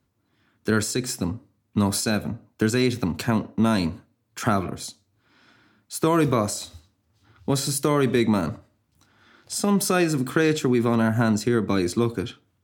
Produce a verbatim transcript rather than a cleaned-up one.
There are six of them. No, seven. There's eight of them. Count nine. Travellers. Story, boss. What's the story, big man? Some size of a creature we've on our hands here, boys. Look it.